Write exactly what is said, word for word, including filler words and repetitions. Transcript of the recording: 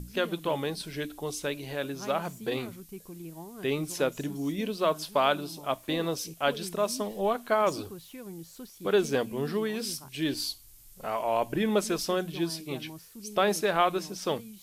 que habitualmente o sujeito consegue realizar bem. Tende-se a atribuir os atos falhos apenas à distração ou acaso. Por exemplo, um juiz diz, ao abrir uma sessão, ele diz o seguinte: está encerrada a sessão.